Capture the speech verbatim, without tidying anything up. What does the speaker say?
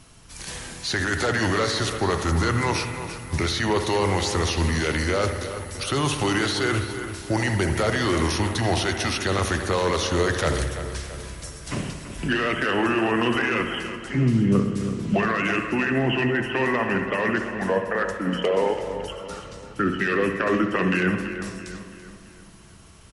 Secretario, gracias por atendernos. Reciba toda nuestra solidaridad. ¿Usted nos podría hacer un inventario de los últimos hechos que han afectado a la ciudad de Cali? Gracias, Julio. Buenos días. Bueno, ayer tuvimos un hecho lamentable, como lo ha caracterizado el señor alcalde también.